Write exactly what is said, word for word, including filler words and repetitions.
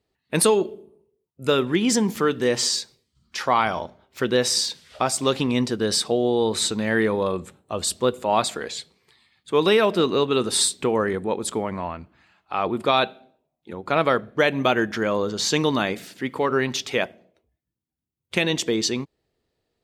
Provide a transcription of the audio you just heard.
And so the reason for this trial, for this us looking into this whole scenario of, of split phosphorus. So I'll lay out a little bit of the story of what was going on. Uh, we've got, you know, kind of our bread and butter drill is a single knife, three-quarter inch tip, ten inch spacing.